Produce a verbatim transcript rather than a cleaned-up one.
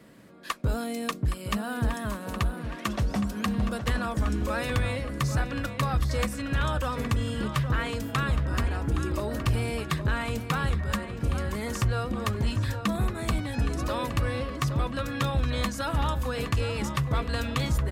but you'll be around. Mm, but then I'll run my race, having the cops chasing out on me. I ain't fine, but I'll be okay. I ain't fine, but I'm healing slowly. All my enemies don't grace. Problem known is a halfway case. Problem is that